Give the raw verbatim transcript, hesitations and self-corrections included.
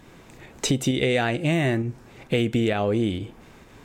T T A I N A B L E